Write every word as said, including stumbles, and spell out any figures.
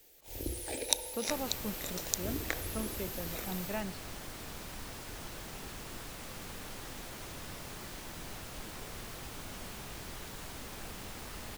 Totes les construccions són fetes amb grans